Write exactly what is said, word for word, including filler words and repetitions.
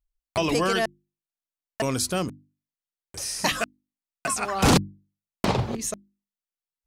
All the word on the stomach. That's wrong. You